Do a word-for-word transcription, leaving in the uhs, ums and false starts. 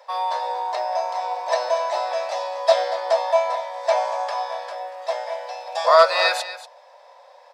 What if